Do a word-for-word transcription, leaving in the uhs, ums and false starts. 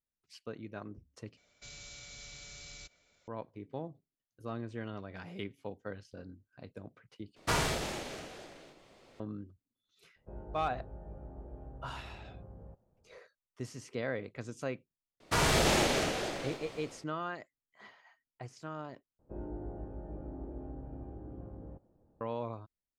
split you down the ticket for all people. As long as you're not like a hateful person, I don't particularly. Um, but uh, this is scary because it's like it, it, it's not. It's not.